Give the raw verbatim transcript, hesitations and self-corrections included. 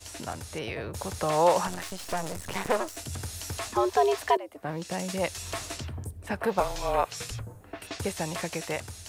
なんていうことをお話ししたんですけど、本当に疲れてたみたいで、昨晩は今朝にかけて